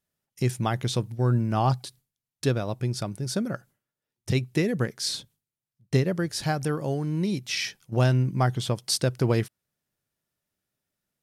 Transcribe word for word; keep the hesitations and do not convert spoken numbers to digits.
if Microsoft were not developing something similar. Take Databricks. Databricks had their own niche when Microsoft stepped away.